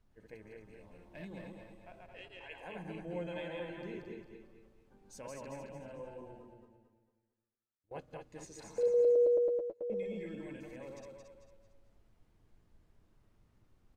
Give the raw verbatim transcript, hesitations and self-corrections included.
your favorite game. Anyway, I, I, that would be more than I already did. So I don't know what, what this is about. I knew you were going to fail it.